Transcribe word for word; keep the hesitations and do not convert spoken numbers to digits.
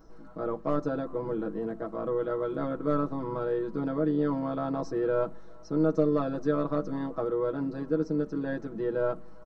ولو قاتلكم الذين كفروا لولوا الأدبار ثم لا يجدون وليا ولا نصيرا. سنة الله التي غير خاتم من قبل ولن تجد لسنة الله تبديلا.